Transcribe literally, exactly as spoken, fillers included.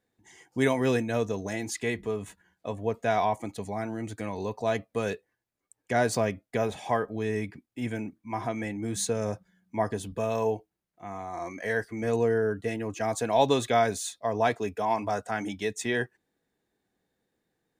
We don't really know the landscape of of what that offensive line room is going to look like, but guys like Gus Hartwig, even Mohamed Musa, Marcus Bowe, um, Eric Miller, Daniel Johnson, all those guys are likely gone by the time he gets here.